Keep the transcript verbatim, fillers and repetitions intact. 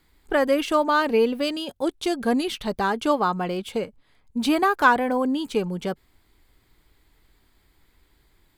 પ્રદેશોમાં રેલવેની ઉચ્ચ ઘનિષ્ઠતા જોવા મળે છે, જેના કારણો નીચે મુજબ